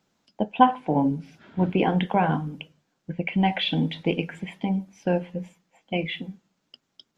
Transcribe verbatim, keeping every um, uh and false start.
The platforms would be underground with a connection to the existing surface station.